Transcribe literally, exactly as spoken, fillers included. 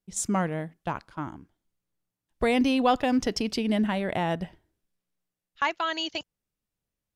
smarter dot com. Brandy, welcome to Teaching in Higher Ed. Hi, Bonnie. Thank